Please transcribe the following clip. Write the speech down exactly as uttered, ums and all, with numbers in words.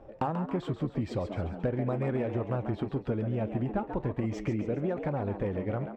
anche su tutti i social. Per rimanere aggiornati su tutte le mie attività potete iscrivervi al canale Telegram